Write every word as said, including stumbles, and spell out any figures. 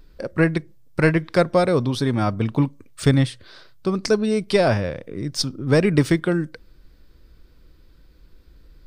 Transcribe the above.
Predict predict कर पा रहे हो, दूसरी में आप बिल्कुल फिनिश। तो मतलब ये क्या है, इट्स वेरी डिफिकल्ट